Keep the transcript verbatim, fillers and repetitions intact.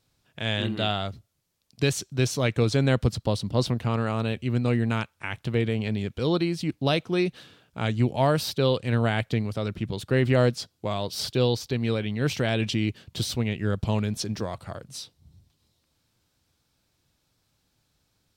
And mm-hmm. uh, this this like goes in there, puts a plus one plus one counter on it. Even though you're not activating any abilities, you likely uh, you are still interacting with other people's graveyards while still stimulating your strategy to swing at your opponents and draw cards.